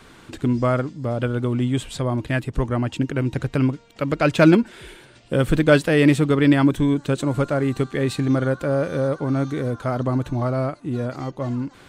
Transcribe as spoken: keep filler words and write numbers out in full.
ግንባር ባደረገው ልዩ ስብሰባ ምክንያት የፕሮግራማችንን ቅደም ተከተል መጠበቅ አልቻልንም። ፍትህ ጋዜጣ የኔ ሰው ገብሬን ያመቱ ተጽኖ ፈጣሪ ኢትዮጵያዊ ሲል መረጠ ኦነግ ከአርባ ዓመት በኋላ የአቋም